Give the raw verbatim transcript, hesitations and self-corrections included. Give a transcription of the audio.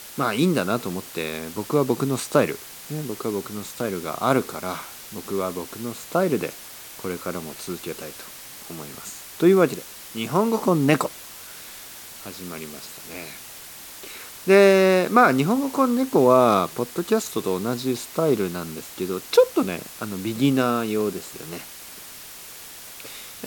まあいいんだなと思って、僕は僕のスタイル、ね、僕は僕のスタイルがあるから、僕は僕のスタイルでこれからも続けたいと思います。というわけで日本語コンネコ始まりましたね。でまあ日本語コンネコはポッドキャストと同じスタイルなんですけど、ちょっとねあのビギナー用ですよね。